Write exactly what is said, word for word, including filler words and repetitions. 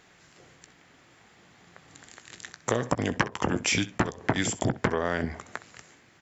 как мне подключить подписку прайм